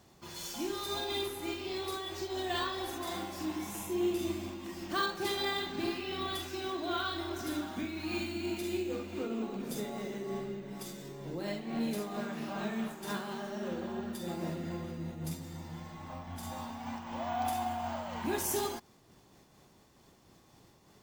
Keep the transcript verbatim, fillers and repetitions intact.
You're so